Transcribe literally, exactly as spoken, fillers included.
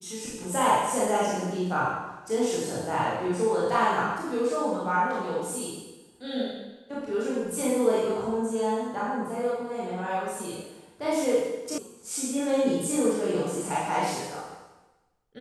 其实是不在现在这个地方真实存在的。比如说我的大脑，就比如说我们玩那种游戏，嗯，就比如说你进入了一个空间，然后你在这个空间里面玩游戏，但是这是因为你进入这个游戏才开始的。